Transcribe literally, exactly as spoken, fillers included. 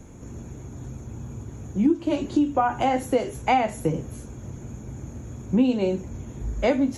You can't keep our assets assets. Meaning, every